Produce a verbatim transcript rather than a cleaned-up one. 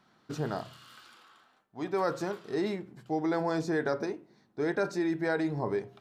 চলছে না, বুঝতে পারছেন? এই প্রবলেম হয়েছে এটাতেই, তো এটা রিপেয়ারিং হবে।